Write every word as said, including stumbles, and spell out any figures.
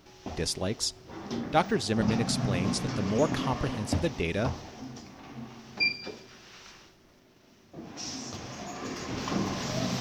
Dislikes? Doctor Zimmerman explains that the more comprehensive the data,